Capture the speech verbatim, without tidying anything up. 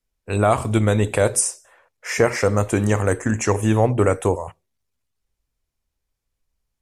L'art de Mané Katz cherche à maintenir la culture vivante de la Torah.